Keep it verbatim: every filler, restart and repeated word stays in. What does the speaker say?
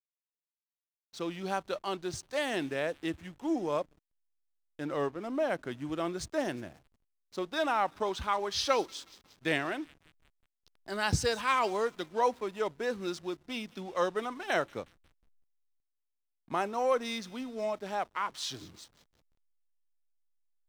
So you have to understand that if you grew up in urban America, you would understand that. So then I approached Howard Schultz, Darren, and I said, Howard, the growth of your business would be through urban America. Minorities, we want to have options.